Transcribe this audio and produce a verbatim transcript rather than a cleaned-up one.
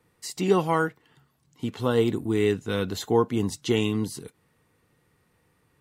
Steelheart. He played with uh, the Scorpions' James